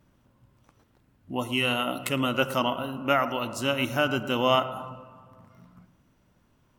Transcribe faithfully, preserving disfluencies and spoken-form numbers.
وهي كما ذكر بعض أجزاء هذا الدواء